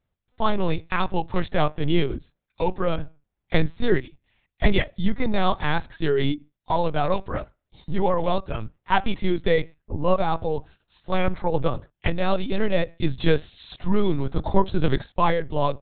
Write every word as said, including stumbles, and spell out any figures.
Finally, Apple pushed out the news, Oprah, and Siri. And yet, you can now ask Siri all about Oprah. You are welcome. Happy Tuesday. Love Apple. Slam troll dunk. And now the internet is just strewn with the corpses of expired blogs.